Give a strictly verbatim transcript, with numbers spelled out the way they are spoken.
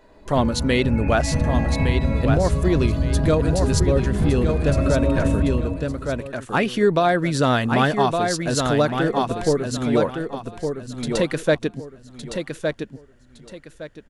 promise made in the West, promise made in the and West, more freely to go into this larger field of democratic effort. Field of democratic effort. I hereby resign my office as collector of the Port of New York to take effect at to take effect at to take effect at